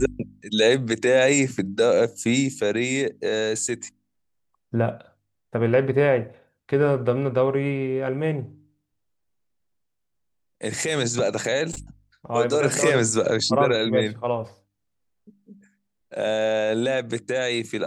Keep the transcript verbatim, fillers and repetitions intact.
اللعيب بتاعي في الد... في فريق آه سيتي. لا. طب اللعيب بتاعي كده ضمن دوري ألماني. الخامس بقى، تخيل. هو اه يبقى الدوري كده الدوري الخامس بقى، مش الدوري الفرنسي، ماشي الألماني. خلاص. آه اللاعب بتاعي في